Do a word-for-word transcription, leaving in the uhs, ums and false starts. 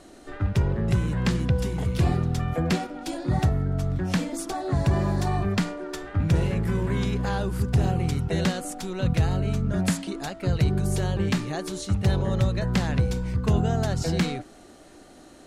暗がりの月明かり、腐り外した物語、木枯らし